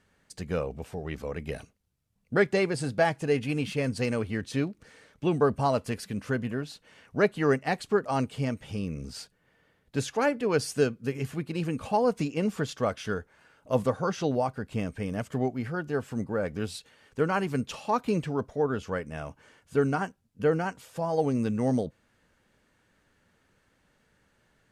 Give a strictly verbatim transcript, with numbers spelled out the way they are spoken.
to go before we vote again. Rick Davis is back today. Jeannie Sheehan Zaino here too. Bloomberg Politics contributors. Rick, you're an expert on campaigns. Describe to us the, the if we can even call it the infrastructure of the Herschel Walker campaign. After what we heard there from Greg, there's they're not even talking to reporters right now. They're not they're not following the normal